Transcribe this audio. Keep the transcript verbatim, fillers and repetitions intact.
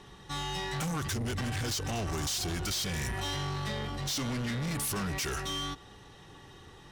Our commitment has always stayed the same. So when you need furniture,